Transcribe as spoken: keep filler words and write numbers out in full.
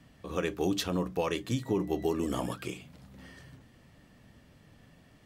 ঘরে পৌঁছানোর পরে কি করব বলুন আমাকে।